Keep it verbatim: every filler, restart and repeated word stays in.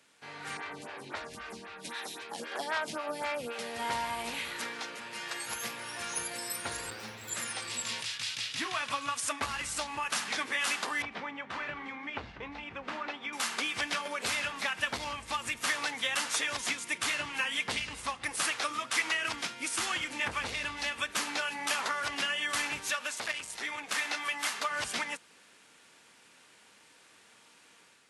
I love the way you lie. You ever love somebody so much you can barely breathe when you're with them? You meet and neither one of you even know it hit them. Got that warm fuzzy feeling, get them chills used to get them. Now you're getting fucking sick of looking at them. You swore you'd never hit them, never do nothing to hurt them. Now you're in each other's face, spewing venom in your words when you